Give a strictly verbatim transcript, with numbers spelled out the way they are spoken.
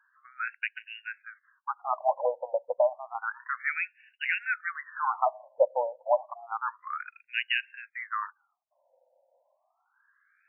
I guess if these are